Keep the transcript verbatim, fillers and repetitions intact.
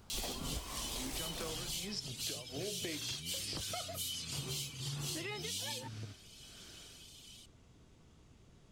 You jumped over these double bases. They're gonna just